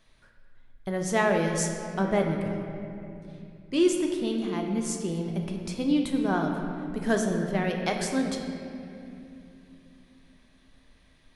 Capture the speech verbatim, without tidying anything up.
and Azarias Abednego. These the king had in esteem and continued to love because of the very excellent